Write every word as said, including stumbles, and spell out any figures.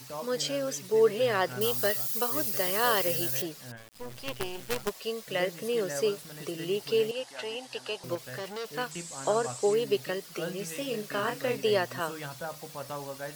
मुझे उस बूढ़े आदमी पर बहुत दया आ रही थी क्योंकि रेलवे बुकिंग क्लर्क ने उसे दिल्ली के लिए ट्रेन टिकट बुक करने का और कोई विकल्प देने से इनकार कर दिया था।